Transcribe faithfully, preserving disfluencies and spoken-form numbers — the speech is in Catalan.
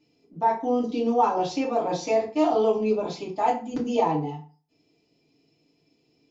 Va continuar la seva recerca a la Universitat d'Indiana.